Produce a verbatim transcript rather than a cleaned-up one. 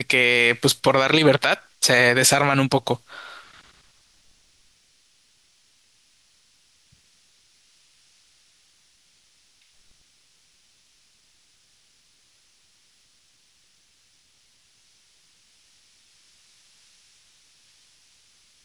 que pues por dar libertad se desarman un poco.